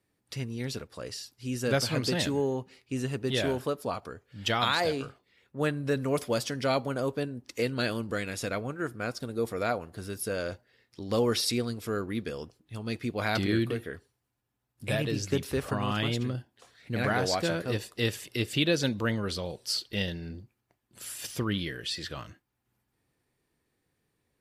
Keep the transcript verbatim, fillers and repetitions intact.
ten years at a place. He's a That's habitual. He's a habitual yeah. flip flopper. Job I, stepper. When the Northwestern job went open, in my own brain, I said, I wonder if Matt's going to go for that one because it's a lower ceiling for a rebuild. He'll make people happier Dude, quicker. That is the fit prime Nebraska. If if if he doesn't bring results in three years, he's gone.